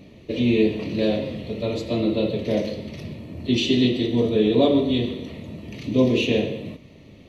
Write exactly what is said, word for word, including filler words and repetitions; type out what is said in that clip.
Для Татарстана даты как тысячелетие города Елабуги, Добыча